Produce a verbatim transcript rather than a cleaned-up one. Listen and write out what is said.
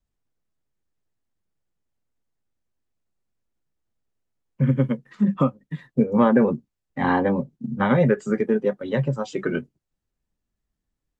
まあでも、いやーでも、長い間続けてるとやっぱ嫌気さしてくる。